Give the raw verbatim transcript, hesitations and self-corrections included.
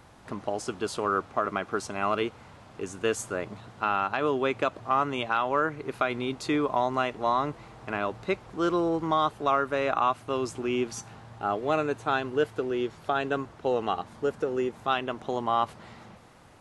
compulsive disorder part of my personality is this thing. Uh, I will wake up on the hour if I need to all night long, and I'll pick little moth larvae off those leaves uh, one at a time, lift a leaf, find them, pull them off. Lift a leaf, find them, pull them off.